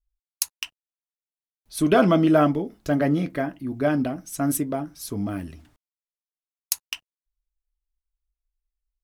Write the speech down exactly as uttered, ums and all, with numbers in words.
Sudan ma milambo, Tanganyika, Uganda, Zanzibar, Somali.